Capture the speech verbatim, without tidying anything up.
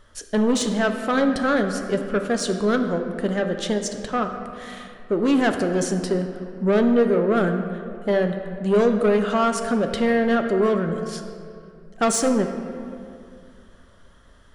And we should have fine times if Professor Glenholm could have a chance to talk. But we have to listen to Run, Nigger, Run and The Old Gray Hoss Come a-Tearing Out the Wilderness. I'll sing the